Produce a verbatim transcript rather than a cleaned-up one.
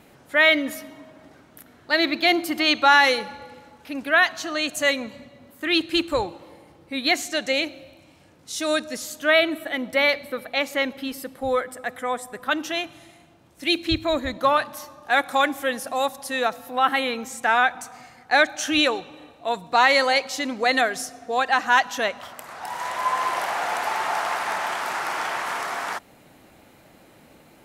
Friends, let me begin today by congratulating three people who yesterday showed the strength and depth of S N P support across the country. Three people who got our conference off to a flying start. Our trio of by-election winners. What a hat-trick.